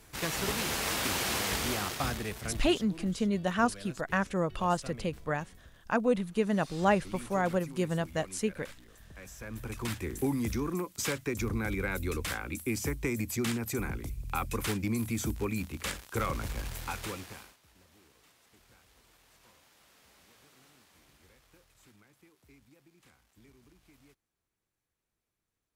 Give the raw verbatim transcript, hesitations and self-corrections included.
As Peyton continued, the housekeeper, after a pause to take breath, I would have given up life before I would have given up that secret. È sempre con te. Ogni giorno sette giornali radio locali e sette edizioni nazionali. Approfondimenti su politica, cronaca, attualità. Diretta su meteo e viabilità. Le rubriche di